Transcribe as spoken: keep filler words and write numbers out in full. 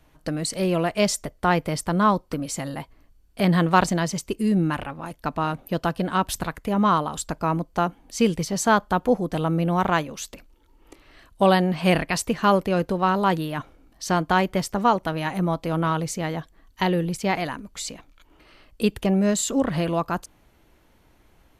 ei ole este taiteesta nauttimiselle. Enhän varsinaisesti ymmärrä vaikkapa jotakin abstraktia maalaustakaan, mutta silti se saattaa puhutella minua rajusti. Olen herkästi haltioituvaa lajia. Saan taiteesta valtavia emotionaalisia ja älyllisiä elämyksiä. Itken myös urheilua katsomaan.